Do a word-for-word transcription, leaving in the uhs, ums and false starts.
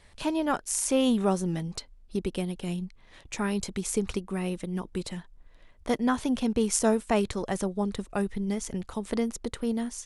"Can you not see, Rosamond," he began again, trying to be simply grave and not bitter, "that nothing can be so fatal as a want of openness and confidence between us?